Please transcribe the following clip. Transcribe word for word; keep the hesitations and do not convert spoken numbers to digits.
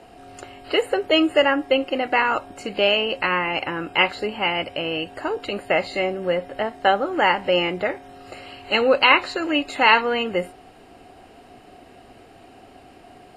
Just some things that I'm thinking about today. I um, actually had a coaching session with a fellow lab bander, and we're actually traveling this